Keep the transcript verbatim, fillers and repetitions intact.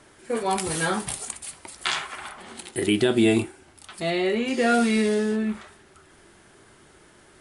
For one winner. Eddie W. Eddie W.